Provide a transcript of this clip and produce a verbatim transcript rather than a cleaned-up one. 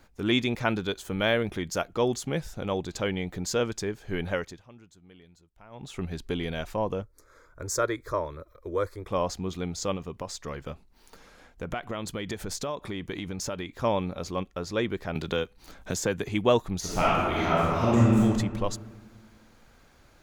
The leading candidates for mayor include Zac Goldsmith, an old Etonian Conservative who inherited hundreds of millions of pounds from his billionaire father, and Sadiq Khan, a working-class Muslim son of a bus driver. Their backgrounds may differ starkly, but even Sadiq Khan, as, as Labour candidate, has said that he welcomes the fact that we have one hundred forty plus